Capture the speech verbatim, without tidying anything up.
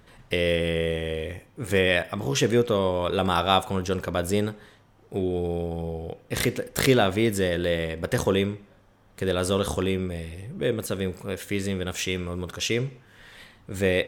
והבחור שהביא אותו למערב, כמו ג'ון קבט-זין, הוא התחיל להביא את זה לבתי חולים, כדי לעזור לחולים במצבים פיזיים ונפשיים מאוד מאוד קשים,